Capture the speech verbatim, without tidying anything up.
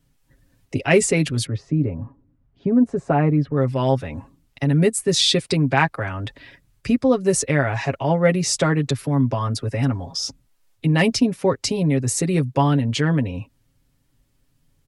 The Ice Age was receding. Human societies were evolving, and amidst this shifting background, people of this era had already started to form bonds with animals. In nineteen fourteen, near the city of Bonn in Germany,